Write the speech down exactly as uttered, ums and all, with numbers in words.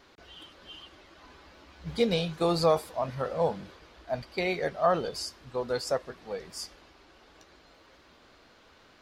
Ginny goes off on her own, and Kay and Arliss go their separate ways.